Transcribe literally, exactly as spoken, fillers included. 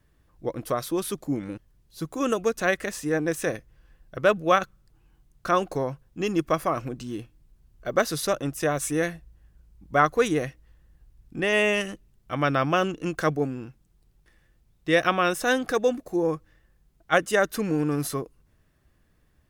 wɔ ntoasoɔ sukuu mu. Sukuu no botae kɛseɛ ne sɛ ɛbɛboa kankɔ ne nipa fa ahodie. Ɛbɛsosɔ nteaseɛ baako yɛ ne amanaman nkabom. Deɛ amansan nkabom kuo agye ato mu no nso